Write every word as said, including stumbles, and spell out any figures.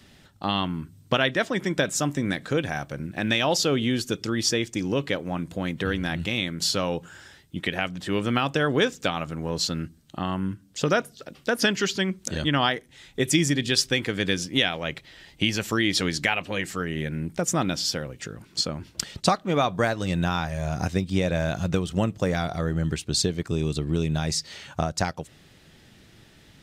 Um, but I definitely think that's something that could happen. And they also used the three safety look at one point during that mm-hmm. game. So you could have the two of them out there with Donovan Wilson. Um, so that's that's interesting. Yeah. You know, I it's easy to just think of it as, yeah, like he's a free, so he's got to play free, and that's not necessarily true. So, talk to me about Bradlee Anae. Uh, I think he had a there was one play I, I remember specifically. It was a really nice uh, tackle.